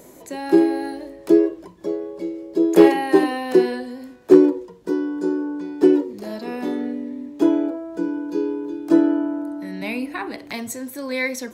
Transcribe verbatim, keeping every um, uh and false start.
Da, da, da, da. And there you have it. And since the lyrics are